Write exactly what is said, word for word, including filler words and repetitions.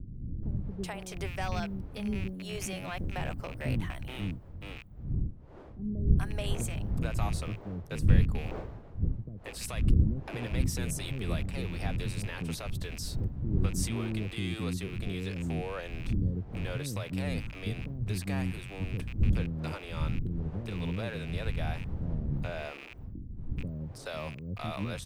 trying to develop in using like medical grade honey. Amazing. That's awesome. That's very cool. It's just like, I mean, it makes sense that you'd be like, hey, we have this as natural substance. Let's see what we can do. Let's see what we can use it for. And you notice like, hey, I mean, this guy whose wound put the honey on did a little better than the other guy. Um, so uh,